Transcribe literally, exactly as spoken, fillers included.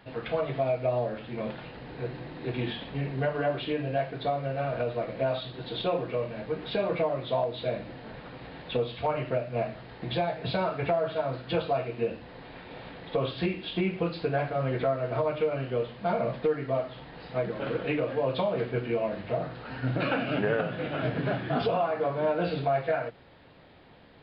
For twenty-five dollars, you know, if you, you remember ever seeing the neck that's on there now, it has like a best, it's a silver tone neck, but silver tone is all the same. So it's a twenty fret neck. Exactly, the sound, guitar sounds just like it did. So Steve, Steve puts the neck on the guitar, and I go, how much on it? He goes, I don't know, thirty bucks. I go, he goes, well, it's only a fifty dollar guitar. Yeah. So I go, man, this is my kind of